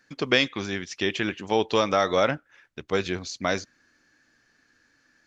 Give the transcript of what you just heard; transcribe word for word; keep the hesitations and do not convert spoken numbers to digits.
muito bem, inclusive, de skate. Ele voltou a andar agora, depois de uns mais